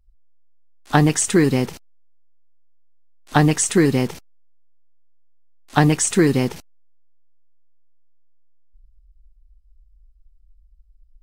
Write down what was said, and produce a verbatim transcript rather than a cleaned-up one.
Unextruded. Unextruded. Unextruded.